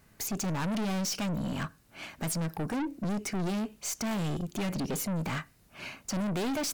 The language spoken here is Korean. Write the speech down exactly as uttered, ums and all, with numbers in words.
이제 마무리할 시간이에요. 마지막 곡은 유투의 Stay 띄워드리겠습니다. 저는 내일 다시